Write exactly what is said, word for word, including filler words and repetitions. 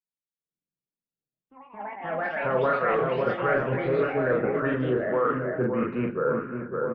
However, the presentation of the previous work could be deeper.